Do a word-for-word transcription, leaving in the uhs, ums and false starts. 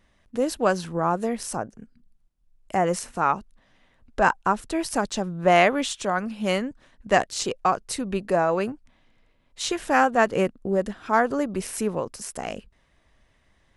This was rather sudden, Alice thought, but after such a very strong hint that she ought to be going, she felt that it would hardly be civil to stay.